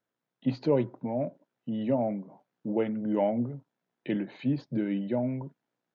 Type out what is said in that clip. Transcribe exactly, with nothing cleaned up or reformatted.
Historiquement, Yang Wenguang est le fils de Yang